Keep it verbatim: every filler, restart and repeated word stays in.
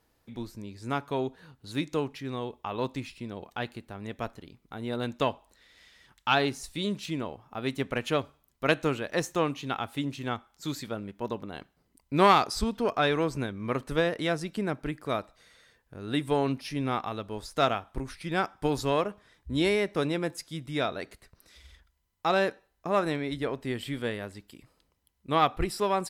rebusných znakov s litovčinou a lotyštinou, aj keď tam nepatrí. A nie len to. Aj s finčinou. A viete prečo? Pretože estónčina a finčina sú si veľmi podobné. No a sú tu aj rôzne mŕtvé jazyky, napríklad livončina alebo stará pruština. Pozor, nie je to nemecký dialekt. Ale hlavne mi ide o tie živé jazyky. No a pri slovanských